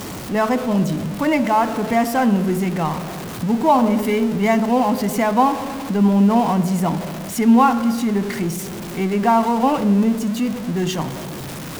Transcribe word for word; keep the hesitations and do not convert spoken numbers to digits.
leur répondit, « Prenez garde que personne ne vous égare. Beaucoup en effet viendront en se servant de mon nom en disant, « C'est moi qui suis le Christ », et ils égareront une multitude de gens.